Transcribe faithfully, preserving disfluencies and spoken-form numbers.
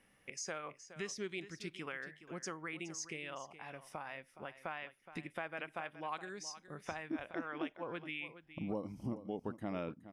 So, so this movie in this particular, movie in particular, what's a rating, what's a rating scale, scale out of five? five like five, like five, think five out of five, five loggers, loggers, or five, out, or like what would the? What, what, what we're kind of